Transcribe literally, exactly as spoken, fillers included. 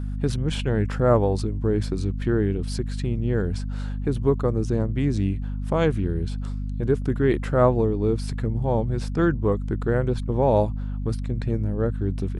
His missionary travels embraces a period of sixteen years, his book on the Zambezi, five years, and if the great traveler lives to come home, his third book, the grandest of all, must contain the records of